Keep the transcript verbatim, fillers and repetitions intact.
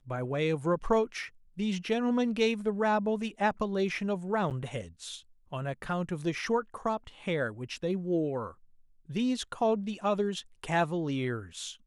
By way of reproach, these gentlemen gave the rabble the appellation of Roundheads, on account of the short-cropped hair which they wore. These called the others Cavaliers.